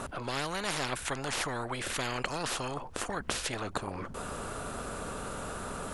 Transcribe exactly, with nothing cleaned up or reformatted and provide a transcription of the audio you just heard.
A mile and a half from the shore we found also Fort Steilacoom.